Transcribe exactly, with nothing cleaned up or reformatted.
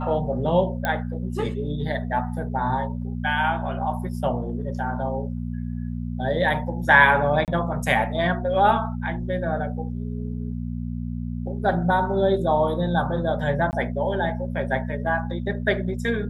Cô một lúc anh cũng chỉ đi hẹn gặp thôi mà, anh cũng đã gọi là official với người ta đâu. Đấy, anh cũng già rồi, anh đâu còn trẻ như em nữa. Anh bây giờ là cũng cũng gần ba mươi rồi, nên là bây giờ thời gian rảnh rỗi là anh cũng phải dành thời gian đi dating đi chứ.